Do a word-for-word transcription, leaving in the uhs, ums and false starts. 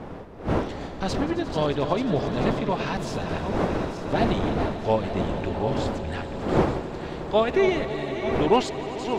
پس ببینید قاعده های مختلفی رو حد زدن ولی قاعده درست نبود. قاعده درست